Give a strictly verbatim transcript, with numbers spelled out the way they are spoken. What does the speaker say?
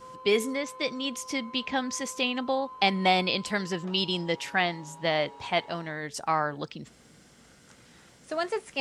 business that needs to become sustainable, and then in terms of meeting the trends that pet owners are looking for. So once it's